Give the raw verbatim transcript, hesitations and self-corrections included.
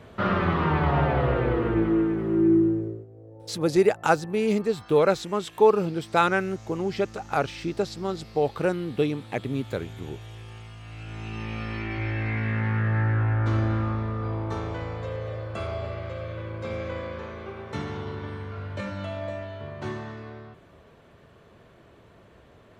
وزیر اعظم ہٕنٛدِس دورس منٛز کوٚر ہندوستانن کنۄہ شیتھ تہٕ ارشیٖتھ منٛز پوکھرن دوٚیِم ایٹمی تجربہٕ۔